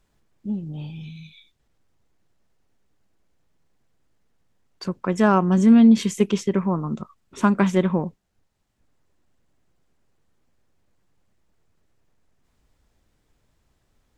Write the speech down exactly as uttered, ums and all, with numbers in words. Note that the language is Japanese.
いいね。そっか、じゃあ、真面目に出席してる方なんだ。参加してる方。